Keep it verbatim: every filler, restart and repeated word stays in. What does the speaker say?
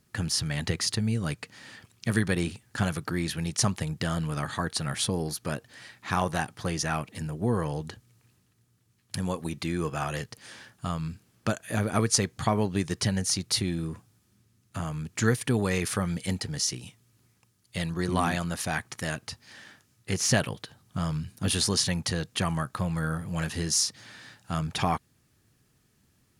becomes semantics to me. Like everybody kind of agrees we need something done with our hearts and our souls, but how that plays out in the world and what we do about it. Um, but I, I would say probably the tendency to um, drift away from intimacy and rely mm. on the fact that it's settled. Um, I was just listening to John Mark Comer, one of his um, talks.